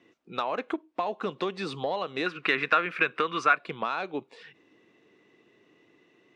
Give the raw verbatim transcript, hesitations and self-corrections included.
Na hora que o pau cantou de esmola mesmo, que a gente tava enfrentando os arquimago,